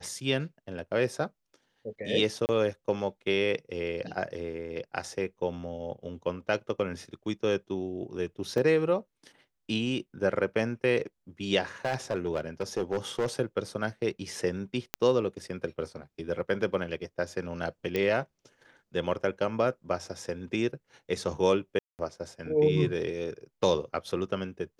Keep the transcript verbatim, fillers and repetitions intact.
cien en la cabeza. Ok. Y eso es como que eh, ha- eh, hace como un contacto con el circuito de tu, de tu cerebro y de repente viajas al lugar. Entonces vos sos el personaje y sentís todo lo que siente el personaje. Y de repente ponele que estás en una pelea de Mortal Kombat, vas a sentir esos golpes, vas a sentir Uh, eh, todo, absolutamente